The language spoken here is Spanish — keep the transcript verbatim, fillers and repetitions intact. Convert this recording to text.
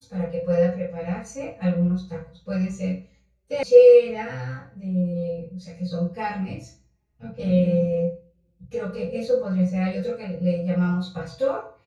para que pueda prepararse algunos tacos. Puede ser de achera, de, o sea, que son carnes. Okay. Eh, creo que eso podría ser. Hay otro que le llamamos pastor,